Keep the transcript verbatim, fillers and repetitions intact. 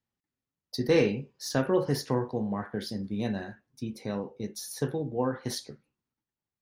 Today, several historical markers in Vienna detail its Civil War history.